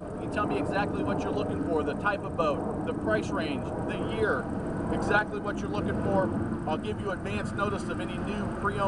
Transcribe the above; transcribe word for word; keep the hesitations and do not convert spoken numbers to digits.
You tell me exactly what you're looking for, the type of boat, the price range, the year, exactly what you're looking for. I'll give you advance notice of any new pre-owned